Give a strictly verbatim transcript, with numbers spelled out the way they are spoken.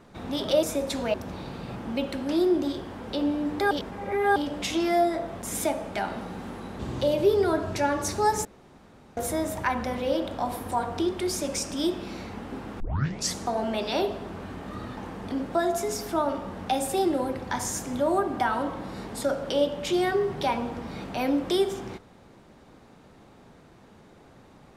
The area is situated between the interatrial septum. A V node transfers pulses at the rate of forty to sixty per minute. Impulses from S A node are slowed down so atrium can empty